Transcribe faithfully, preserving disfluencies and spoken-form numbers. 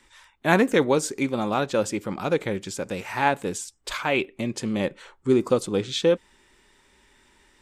And I think there was even a lot of jealousy from other characters that they had this tight, intimate, really close relationship.